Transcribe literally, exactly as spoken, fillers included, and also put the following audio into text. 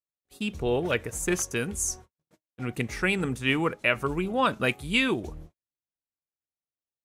people, like assistants, and we can train them to do whatever we want, like you.